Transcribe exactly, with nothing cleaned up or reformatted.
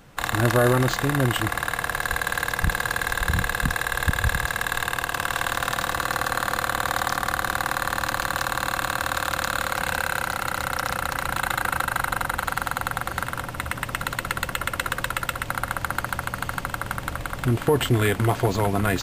whenever I run a steam engine. Unfortunately, it muffles all the nice